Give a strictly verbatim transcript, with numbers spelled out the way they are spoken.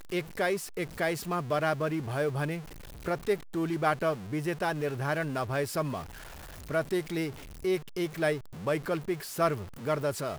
एक्काइस एक्काइसमा बराबरी भयो भने प्रत्येक टोलीबाट विजेता निर्धारण नभएसम्म प्रत्येकले एक एकलाई वैकल्पिक सर्भ गर्दछ।